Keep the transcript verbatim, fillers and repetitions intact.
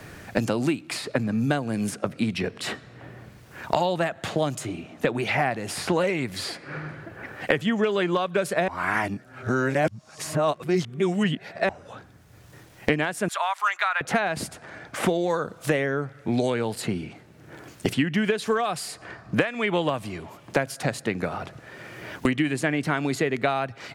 and the leeks and the melons of Egypt. All that plenty that we had as slaves. If you really loved us, in essence, offering God a test for their loyalty. If you do this for us, then we will love you. That's testing God. We do this anytime we say to God,